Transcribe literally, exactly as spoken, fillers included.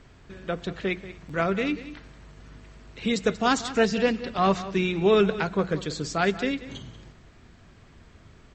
Doctor Craig Braudy. He is the past president of the World Aquaculture Society.